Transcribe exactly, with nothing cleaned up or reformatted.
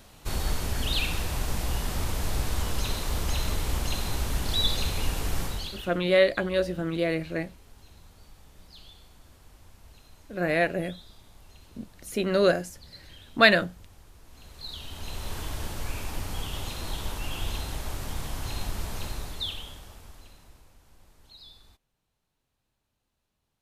Familiares, amigos y familiares, re. Re, re. Sin dudas. Bueno.